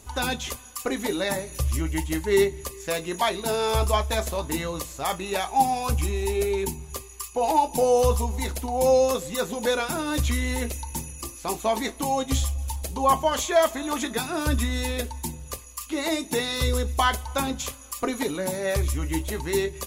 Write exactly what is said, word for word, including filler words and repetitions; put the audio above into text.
Privilégio de te ver, segue bailando até só Deus sabe aonde. Pomposo, virtuoso e exuberante, são só virtudes do afoxé, filho gigante. Quem tem o impactante privilégio de te ver